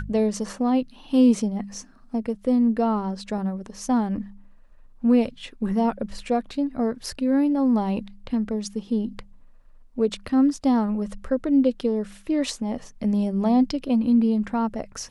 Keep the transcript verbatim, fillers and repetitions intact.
there is a slight haziness, like a thin gauze drawn over the sun, which, without obstructing or obscuring the light, tempers the heat, which comes down with perpendicular fierceness in the Atlantic and Indian tropics,